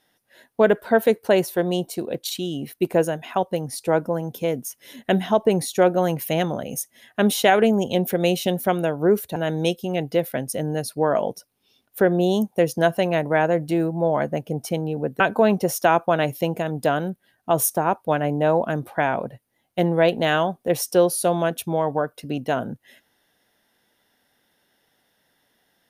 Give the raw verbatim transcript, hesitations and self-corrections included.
What a perfect place for me to achieve, because I'm helping struggling kids. I'm helping struggling families. I'm shouting the information from the rooftop, and I'm making a difference in this world. For me, there's nothing I'd rather do more than continue with. Not going to stop when I think I'm done. I'll stop when I know I'm proud. And right now, there's still so much more work to be done.